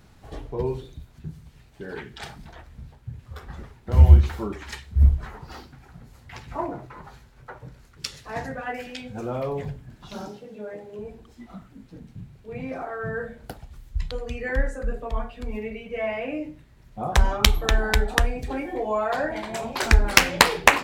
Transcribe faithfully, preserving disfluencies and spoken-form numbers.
Opposed? Carried. Penalties first. Oh. Hi everybody. Hello. Sean should join me. We are the leaders of the Philmont Community Day um, for twenty twenty-four. Um,